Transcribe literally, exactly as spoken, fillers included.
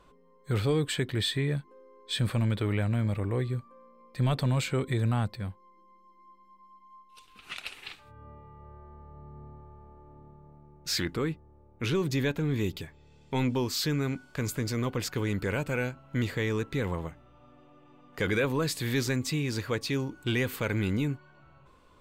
Η Ορθόδοξη Εκκλησία, σύμφωνα με το Ιουλιανό ημερολόγιο, τιμά τον Όσιο Ιγνάτιο. Святой жил в девятом веке. Он был сыном константинопольского императора Михаила Первого. Когда власть в Византии захватил Лев Армянин,